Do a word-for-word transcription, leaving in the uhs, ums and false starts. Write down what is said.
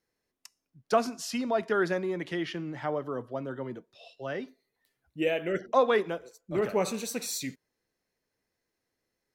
Doesn't seem like there is any indication, however, of when they're going to play. Yeah, North. Oh wait, no, Northwestern's okay. just like super.